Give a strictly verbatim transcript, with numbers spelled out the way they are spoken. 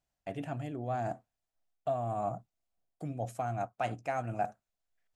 ไอ้ที่ทำให้รู้ว่าเอ่อกลุ่มหมวกฟางอ่ะไปอีกก้าวหนึ่งละ